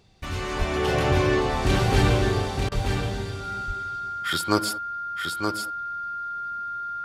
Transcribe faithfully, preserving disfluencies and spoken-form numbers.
шестнадцать, шестнадцать.